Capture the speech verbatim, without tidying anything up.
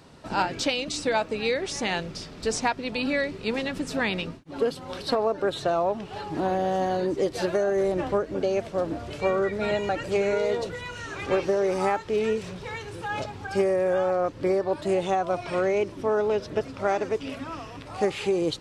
Uh, changed throughout the years, and just happy to be here, even if it's raining. Just Celebrisol, and it's a very important day for, for me and my kids. We're very happy to be able to have a parade for Elizabeth Pradovich, because she's